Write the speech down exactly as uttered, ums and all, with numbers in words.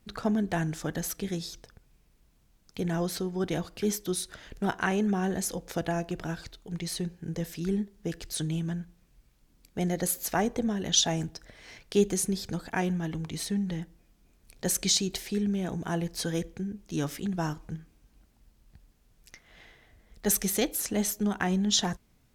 und kommen dann vor das Gericht. Genauso wurde auch Christus nur einmal als Opfer dargebracht, um die Sünden der vielen wegzunehmen. Wenn er das zweite Mal erscheint, geht es nicht noch einmal um die Sünde. Das geschieht vielmehr, um alle zu retten, die auf ihn warten. Das Gesetz lässt nur einen Schatten,